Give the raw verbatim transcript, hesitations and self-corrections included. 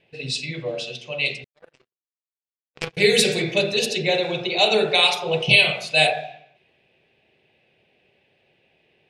these few verses, twenty-eight to thirty. It appears if we put this together with the other gospel accounts that